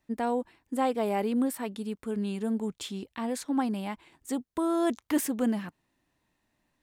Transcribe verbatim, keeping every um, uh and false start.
इभेन्टआव जायगायारि मोसागिरिफोरनि रोंग'थि आरो समायनाया जोबोद गोसो बोनो हाथाव।